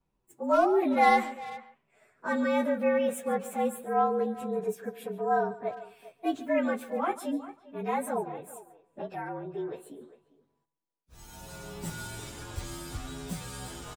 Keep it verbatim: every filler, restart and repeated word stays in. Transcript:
Below and uh, on my other various websites, they're all linked in the description below. But thank you very much for watching, and as always, may Darwin be with you.